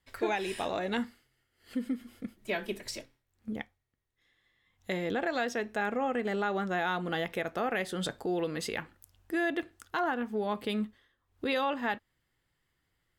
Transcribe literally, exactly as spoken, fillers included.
Välipaloina. Joo, kiitoksia. Ja. Lorelai soittaa Roorille lauantai-aamuna ja kertoo reissunsa kuulumisia. Good, alarm walking. We all had